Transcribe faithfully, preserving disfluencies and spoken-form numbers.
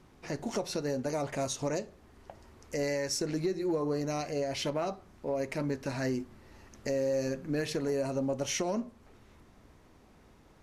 waxay ku qabsadeen dagaalkaas hore ee saldhigyadii u waaweynaa ee al-shabaab oo ay ka mid tahay meesha la yiraahdo Madarshoon